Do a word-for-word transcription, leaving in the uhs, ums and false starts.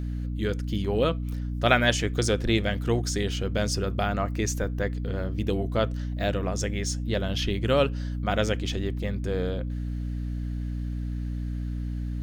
jött ki jól. Talán elsők között Raven Crooks és benszülött bánnal készítettek videókat erről az egész jelenségről, már ezek is egyébként